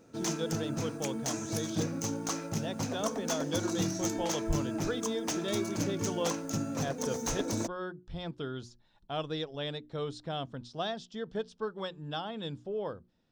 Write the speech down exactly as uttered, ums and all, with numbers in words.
To Notre Dame football conversation. Next up in our Notre Dame football opponent preview, today we take a look at the Pittsburgh Panthers out of the Atlantic Coast Conference. Last year, Pittsburgh went nine and four.